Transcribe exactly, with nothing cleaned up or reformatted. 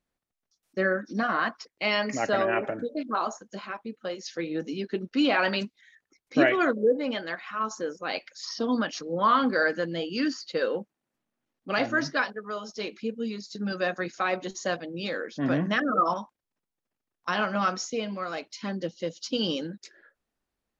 they're not. And not so pick a house that's a happy place for you that you can be at. I mean, people right. are living in their houses like so much longer than they used to. When mm-hmm. I first got into real estate, people used to move every five to seven years. Mm-hmm. But now, I don't know, I'm seeing more like ten to fifteen.